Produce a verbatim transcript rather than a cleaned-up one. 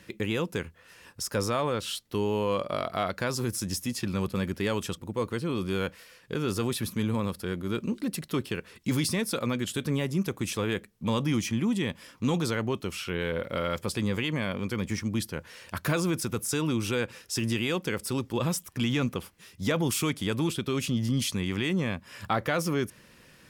риэлтор сказала, что, оказывается, действительно, вот она говорит, я вот сейчас покупала квартиру для, это за восемьдесят миллионов, я говорю, ну, для тиктокера. И выясняется, она говорит, что это не один такой человек. Молодые очень люди, много заработавшие в последнее время в интернете очень быстро. Оказывается, это целый уже среди риэлторов, целый пласт клиентов. Я был в шоке, я думал, что это очень единичное явление, а оказывается...